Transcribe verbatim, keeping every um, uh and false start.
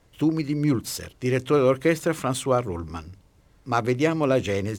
Stumi di Mülzer, direttore d'orchestra François Ruhlmann. Ma vediamo la genesi